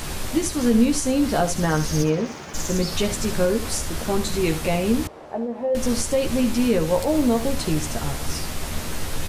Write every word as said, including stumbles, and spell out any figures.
This was a new scene to us mountaineers. The majestic oaks, the quantity of game, and the herds of stately deer were all novelties to us.